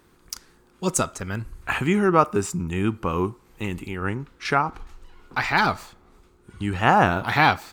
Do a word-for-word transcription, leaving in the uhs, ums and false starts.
What's up, Timon? Have you heard about this new bow and earring shop? I have. You have? I have.